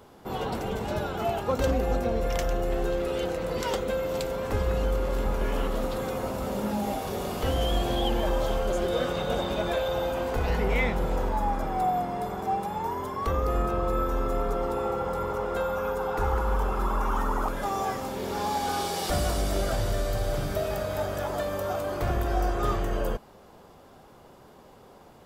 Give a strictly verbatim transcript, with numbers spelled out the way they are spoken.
خد يمين خد يمين.